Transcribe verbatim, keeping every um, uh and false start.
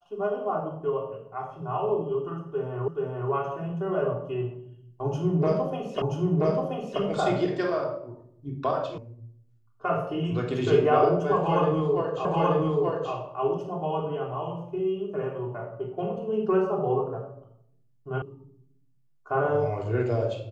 Acho que vai levar, né? Eu, afinal, eu, eu, eu, eu acho que a Inter leva, porque é um time muito ofensivo, é um time muito ofensivo, cara. Conseguir aquela empate, cara, fiquei daquele jeito, a última bola do forte, a, bola do, forte. A, a última bola do Yamal, eu fiquei incrédulo, cara. Porque como que não entrou essa bola, cara? Né? Cara, não, é verdade.